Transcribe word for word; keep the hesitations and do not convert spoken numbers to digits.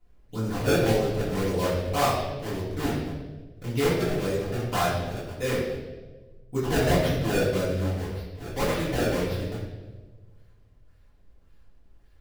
When the judge had made a large profit for the truth and gave the slave in five to six days, which was what she told by the numbers, what she told by she